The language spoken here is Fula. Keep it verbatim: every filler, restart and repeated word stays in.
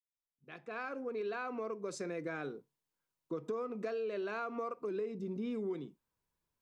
Dakar woni laamorgo Senegal ko toon galle laamorɗo leydi ndi woni.